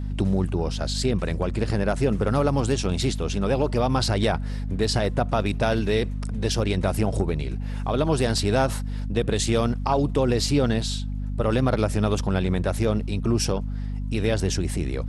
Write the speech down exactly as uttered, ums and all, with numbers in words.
tumultuosas, siempre, en cualquier generación, pero no hablamos de eso, insisto, sino de algo que va más allá de esa etapa vital de desorientación juvenil. Hablamos de ansiedad, depresión, autolesiones, problemas relacionados con la alimentación, incluso ideas de suicidio.